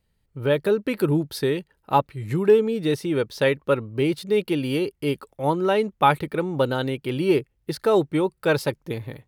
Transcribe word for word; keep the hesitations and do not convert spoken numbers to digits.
वैकल्पिक रूप से, आप यूडेमी जैसी वेबसाइट पर बेचने के लिए एक ऑनलाइन पाठ्यक्रम बनाने के लिए इसका उपयोग कर सकते हैं।